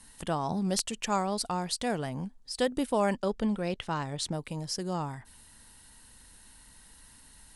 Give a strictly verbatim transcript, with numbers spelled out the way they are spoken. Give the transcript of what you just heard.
Vidal, Mister Charles R. Sterling, stood before an open grate fire smoking a cigar.